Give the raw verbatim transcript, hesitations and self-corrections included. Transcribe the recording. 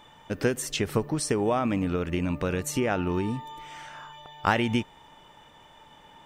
Tăți ce făcuse oamenilor din împărăția lui, a ridicat